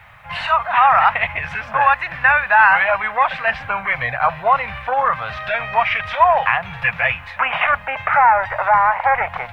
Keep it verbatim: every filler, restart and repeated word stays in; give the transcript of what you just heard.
Shock horror? It is, isn't it? Oh, I didn't know that. We, uh, we wash less than women, and one in four of us don't wash at all. And debate. We should be proud of our heritage.